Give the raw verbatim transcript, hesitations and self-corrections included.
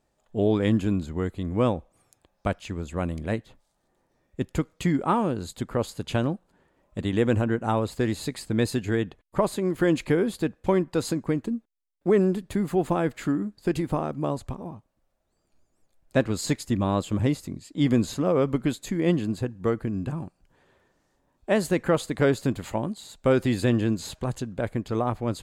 all engines working well, but she was running late. It took two hours to cross the channel. At eleven hundred hours thirty-six, the message read, "Crossing French coast at Point de Saint-Quentin. Wind two forty-five true, thirty-five miles per hour." That was sixty miles from Hastings, even slower because two engines had broken down. As they crossed the coast into France, both his engines spluttered back into life once